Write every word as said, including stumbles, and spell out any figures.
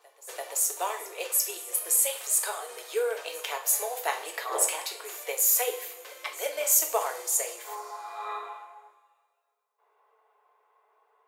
That the Subaru X V is the safest car in the Euro N C A P small family cars category. There's safe, and then there's Subaru Safe.